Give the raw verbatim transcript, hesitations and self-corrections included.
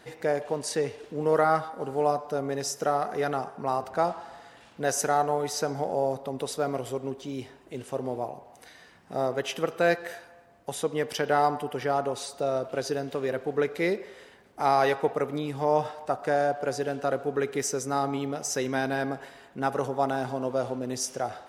Ke konci února odvolat ministra Jana Mládka. Dnes ráno jsem ho o tomto svém rozhodnutí informoval. Ve čtvrtek osobně předám tuto žádost prezidentovi republiky a jako prvního také prezidenta republiky seznámím se jménem navrhovaného nového ministra